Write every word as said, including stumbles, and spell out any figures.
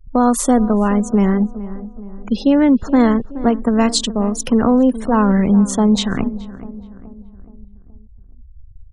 Well said the wise man. The human plant, like the vegetables, can only flower in sunshine.